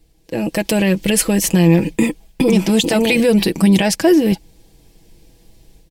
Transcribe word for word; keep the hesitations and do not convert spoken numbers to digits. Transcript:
которое происходит с нами. Нет, вы же так ребенку не рассказываете.